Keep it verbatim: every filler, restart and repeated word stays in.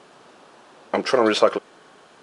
I'm trying to recycle